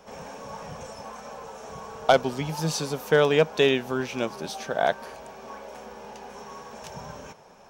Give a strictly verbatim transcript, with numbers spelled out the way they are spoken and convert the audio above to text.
I believe this is a fairly updated version of this track.